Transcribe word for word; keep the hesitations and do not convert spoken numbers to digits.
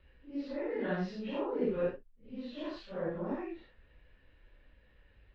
He's very nice and jolly, but he's just frightened white."